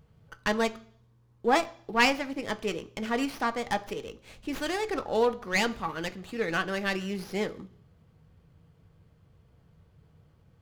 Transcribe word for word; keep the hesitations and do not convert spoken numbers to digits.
I'm like, what? Why is everything updating? And how do you stop it updating? He's literally like an old grandpa on a computer not knowing how to use Zoom.